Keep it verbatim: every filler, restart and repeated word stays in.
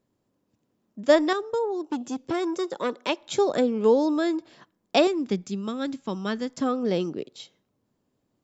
The number will be dependent on actual enrolment and the demand for mother tongue language